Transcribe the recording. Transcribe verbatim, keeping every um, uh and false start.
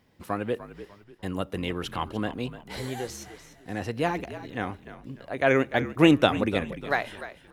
in front of it and let the neighbors compliment me. And you just, and I said, yeah, I got, you know, I got a, a green thumb. What are you going to do? Right, right.